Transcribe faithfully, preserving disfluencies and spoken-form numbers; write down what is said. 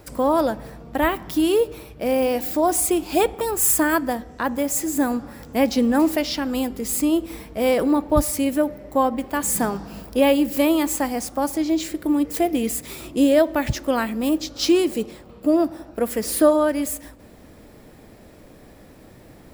escola para que é, fosse repensada a decisão, né, de não fechamento, e sim é, uma possível coabitação. E aí vem essa resposta e a gente fica muito feliz. E eu, particularmente, tive com professores,